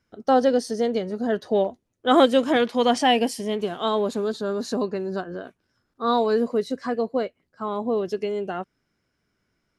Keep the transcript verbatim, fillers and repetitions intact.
到这个时间点就开始拖，然后就开始拖到下一个时间点啊，我什么什么时候给你转正啊，我就回去开个会，开完会我就给你答。